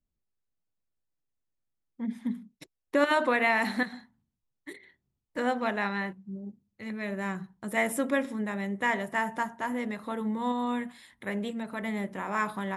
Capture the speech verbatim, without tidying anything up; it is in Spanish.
Todo por, a- todo por la... ma- Es verdad. O sea, es súper fundamental. O sea, estás, estás de mejor humor, rendís mejor en el trabajo, en la